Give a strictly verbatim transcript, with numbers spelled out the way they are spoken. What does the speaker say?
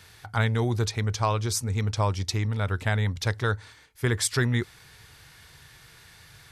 And I know that haematologists and the haematology team, and Letterkenny in particular, feel extremely